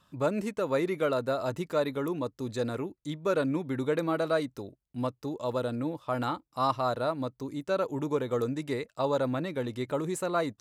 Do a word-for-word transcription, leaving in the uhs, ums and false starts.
ಬಂಧಿತ ವೈರಿಗಳಾದ ಅಧಿಕಾರಿಗಳು ಮತ್ತು ಜನರು ಇಬ್ಬರನ್ನೂ ಬಿಡುಗಡೆ ಮಾಡಲಾಯಿತು ಮತ್ತು ಅವರನ್ನು ಹಣ, ಆಹಾರ ಮತ್ತು ಇತರ ಉಡುಗೊರೆಗಳೊಂದಿಗೆ ಅವರ ಮನೆಗಳಿಗೆ ಕಳುಹಿಸಲಾಯಿತು.